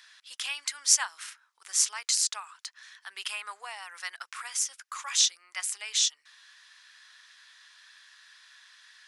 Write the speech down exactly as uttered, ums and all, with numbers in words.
He came to himself with a slight start and became aware of an oppressive, crushing desolation.